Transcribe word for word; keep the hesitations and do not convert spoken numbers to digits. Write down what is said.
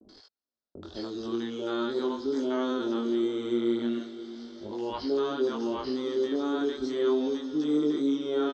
الحمد لله رب العالمين الرحمن الرحيم مالك يوم الدين إياك